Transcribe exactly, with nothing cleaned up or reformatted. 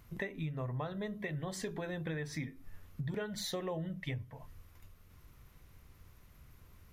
y normalmente no se pueden predecir, duran solo un tiempo.